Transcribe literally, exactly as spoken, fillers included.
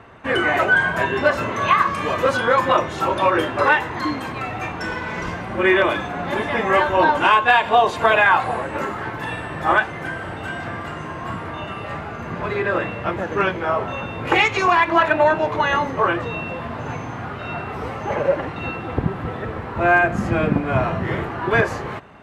Okay. Listen. Yeah. Listen real close. What? What are you doing? Listen real close. Not that close. Spread out. All right. What are you doing? I'm spreading out. Can't you act like a normal clown? All right. That's enough. Listen.